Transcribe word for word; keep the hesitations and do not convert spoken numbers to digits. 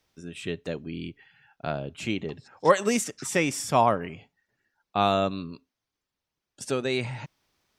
the shit that we uh, cheated, or at least say sorry. Um, so they